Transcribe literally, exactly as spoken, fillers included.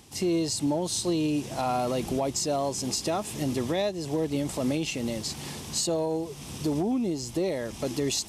It is mostly uh, like white cells and stuff, and the red is where the inflammation is. So the wound is there, but there's